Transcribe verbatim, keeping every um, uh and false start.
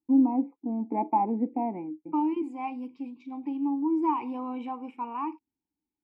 mas com preparos diferentes. Pois é, e aqui a gente não tem munguzá. E eu já ouvi falar